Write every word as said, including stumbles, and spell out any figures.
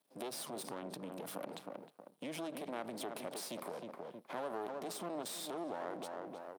This was going to be different. Usually kidnappings are kept secret. However, this one was so large